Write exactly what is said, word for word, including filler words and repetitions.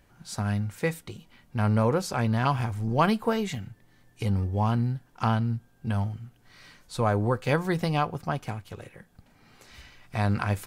sine fifty. Now notice I now have one equation in one unknown. So I work everything out with my calculator. And I